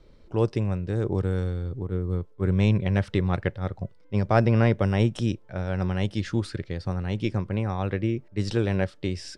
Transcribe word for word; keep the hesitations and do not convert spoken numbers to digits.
Clothing வந்து ஒரு ஒரு ஒரு மெயின் என்எஃப்டி மார்க்கெட்டாக இருக்கும். நீங்கள் பார்த்தீங்கன்னா இப்போ நைக்கி நம்ம நைக்கி ஷூஸ் இருக்கே, ஸோ அந்த Nike company already digital NFTs